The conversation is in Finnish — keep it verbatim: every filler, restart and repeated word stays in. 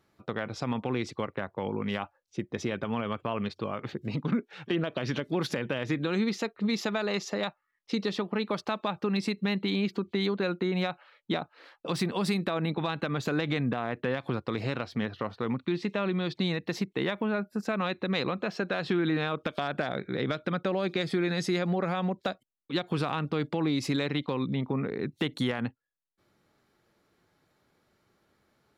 käydä saman poliisikorkeakoulun ja sitten sieltä molemmat valmistua niin kuin rinnakkaisilta kursseilta ja sitten oli hyvissä, hyvissä väleissä ja sitten jos joku rikos tapahtui, niin sitten mentiin, istuttiin, juteltiin ja, ja osin, osinta on niin kuin vaan tämmöistä legendaa, että Jakuzat oli herrasmiesrostoja, mutta kyllä sitä oli myös niin, että sitten Jakuzat sanoi, että meillä on tässä tämä syyllinen ja ottakaa tämä, ei välttämättä ole oikea syyllinen siihen murhaan, mutta Jakuza antoi poliisille rikon niin kuin tekijän